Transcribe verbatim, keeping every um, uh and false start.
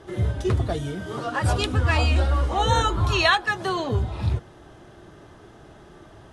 की पकाइए आज की पकाइए ओ किया कद्दू